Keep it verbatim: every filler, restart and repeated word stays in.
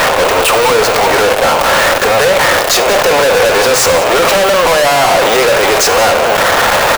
종로에서 보기로 했다. 근데 집회 때문에 내가 늦었어. 이렇게 하는 거야 이해가 되겠지만